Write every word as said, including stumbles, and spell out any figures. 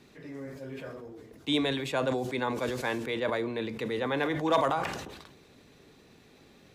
Team Elvish Yadav OP नाम का जो फैन पेज है भाई, उनने लिख के भेजा, मैंने अभी पूरा पढ़ा।